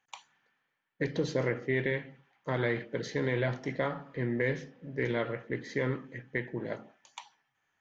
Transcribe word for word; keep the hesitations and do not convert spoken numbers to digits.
Esto se refiere a la dispersión elástica en vez de la reflexión especular.